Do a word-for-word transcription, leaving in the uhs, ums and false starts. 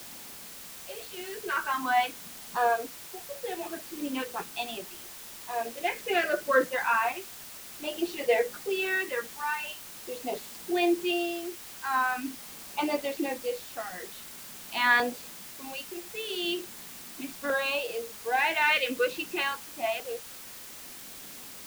issues, knock on wood. Um, hopefully I won't have too many notes on any of these. Um, the next thing I look for is their eyes, making sure they're clear, they're bright, there's no squinting, um, and that there's no discharge. And from what we can see, Miss Beret is bright-eyed and bushy-tailed today. There's